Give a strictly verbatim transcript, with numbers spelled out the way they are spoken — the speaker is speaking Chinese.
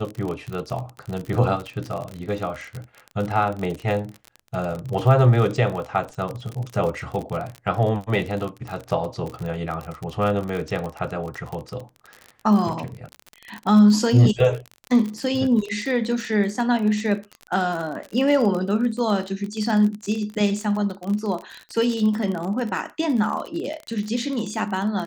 都比我去的早，可能比我要去早一个小时。然后他每天，呃，我从来都没有见过他在我在我之后过来。然后我每天都比他早走，可能要一两个小时。我从来都没有见过他在我之后走。哦，就这个样。嗯，所以，嗯，所以你是就是相当于是，呃，因为我们都是做就是计算机类相关的工作，所以你可能会把电脑也，也就是即使你下班了，